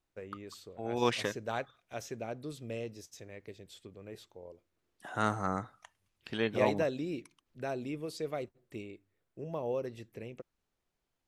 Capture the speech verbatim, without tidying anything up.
É isso. A, a Poxa, cidade, a cidade dos Médici, né, que a gente estudou na escola. aham, que E legal, aí mano. dali, dali você vai ter uma hora de trem